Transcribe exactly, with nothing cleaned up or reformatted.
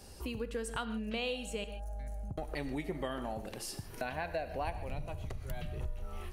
which was amazing. And we can burn all this. I have that black one. I thought you grabbed it.